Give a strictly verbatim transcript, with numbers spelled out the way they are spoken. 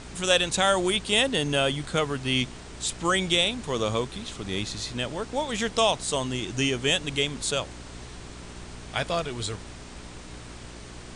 for that entire weekend, and uh, you covered the spring game for the Hokies for the A C C Network. What was your thoughts on the, the event and the game itself? I thought it was a